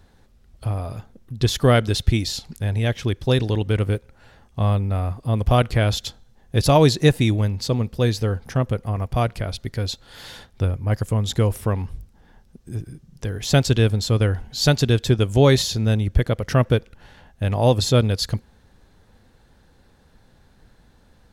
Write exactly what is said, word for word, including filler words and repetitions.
uh, describe this piece, and he actually played a little bit of it on uh, on the podcast. It's always iffy when someone plays their trumpet on a podcast because the microphones go from, they're sensitive, and so they're sensitive to the voice, and then you pick up a trumpet, and all of a sudden it's com-